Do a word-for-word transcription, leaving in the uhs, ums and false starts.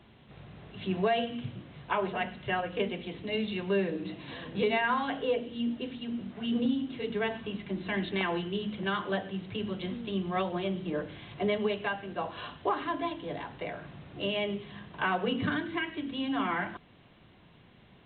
If you wait, I always like to tell the kids, if you snooze, you lose. You know, if you, if you, we need to address these concerns now. We need to not let these people just steamroll in here and then wake up and go, well, how'd that get out there? And uh, we contacted D N R.